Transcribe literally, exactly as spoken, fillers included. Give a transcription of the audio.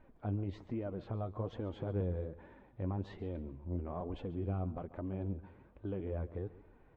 amnistia bezalako zeo zer eman zien, hau esek dira barkamen legeak, ez?